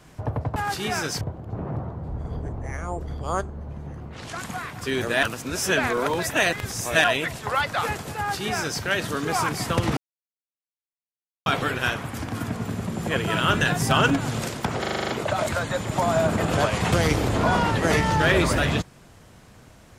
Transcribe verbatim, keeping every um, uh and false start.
Jesus. Ow, what? Dude, that. Listen, bro. What's that say? Jesus Christ, we're missing stones. Why we're not. We gotta get on that, son. That's great. Great. Grace, I just.